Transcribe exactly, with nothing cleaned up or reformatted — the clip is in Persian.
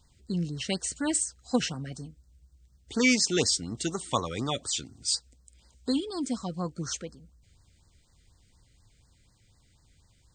انگلیش اکسپرس خوش آمدین. Please listen to the following options. به این انتخاب‌ها گوش بدین.